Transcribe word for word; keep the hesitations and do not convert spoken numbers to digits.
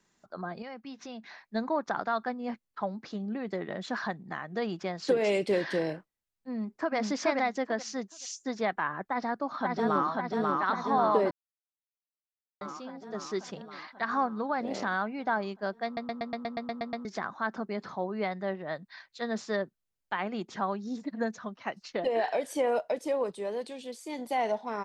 的嘛，因为毕竟能够找到跟你同频率的人是很难的一件事情。对对对。嗯，特别是现在这个世世界吧，大家都很忙很忙，然后很新的事情，然后如果你想要遇到一个跟跟跟跟跟跟跟讲话特别投缘的人，真的是百里挑一的那种感觉。对，而且而且我觉得就是现在的话，